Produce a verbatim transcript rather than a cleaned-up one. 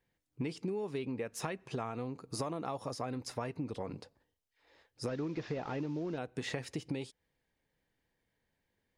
Nicht nur wegen der Zeitplanung, sondern auch aus einem zweiten Grund. Seit ungefähr einem Monat beschäftigt mich